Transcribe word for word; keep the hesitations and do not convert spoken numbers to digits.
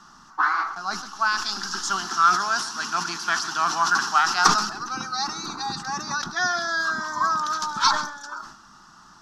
I like the quacking because it's so incongruous. Like, nobody expects the dog walker to quack at them. Everybody ready? You guys ready? Okay!